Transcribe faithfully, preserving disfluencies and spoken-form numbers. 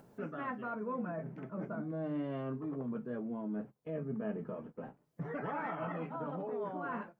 Smash Bobby Womack. Oh, sorry. Man, we went with that woman. Everybody called it clap. Wow. I mean, the whole clap.